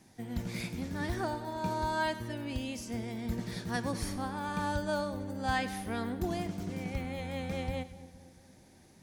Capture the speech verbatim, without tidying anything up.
In my heart, the reason I will follow life from within.